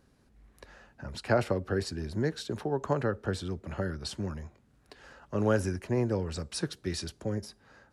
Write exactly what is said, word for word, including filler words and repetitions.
Ham's cash hog price today is mixed, and forward contract prices open higher this morning. On Wednesday, the Canadian dollar was up six basis points,